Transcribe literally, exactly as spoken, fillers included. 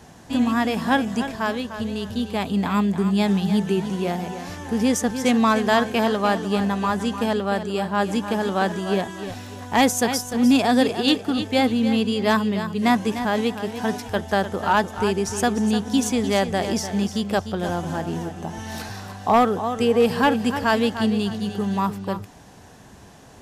तुम्हारे हर दिखावे की नेकी का इनाम दुनिया में ही दे दिया है। तुझे सबसे मालदार कहलवा दिया, नमाजी कहलवा दिया, हाजी कहलवा दिया। ऐ शख्स, तूने अगर एक रुपया भी मेरी राह में बिना दिखावे के खर्च करता तो आज तेरे सब नेकी से ज्यादा इस नेकी का पलड़ा भारी होता और तेरे हर दिखावे की नेकी को माफ कर